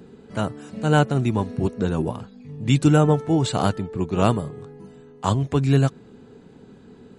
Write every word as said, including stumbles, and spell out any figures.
ta- talatang limampu't dalawa. Dito lamang po sa ating programang Ang Paglalakbay